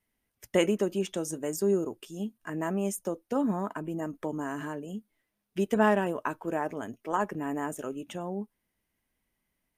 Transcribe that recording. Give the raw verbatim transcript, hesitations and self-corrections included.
Vtedy totižto zväzujú ruky a namiesto toho, aby nám pomáhali, vytvárajú akurát len tlak na nás rodičov